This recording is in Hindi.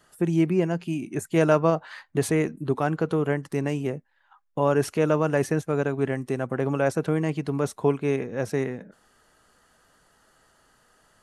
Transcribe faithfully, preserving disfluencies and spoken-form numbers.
फिर ये भी है ना कि इसके अलावा जैसे दुकान का तो रेंट देना ही है, और इसके अलावा लाइसेंस वगैरह का भी रेंट देना पड़ेगा। मतलब ऐसा थोड़ी ना है कि तुम बस खोल के ऐसे।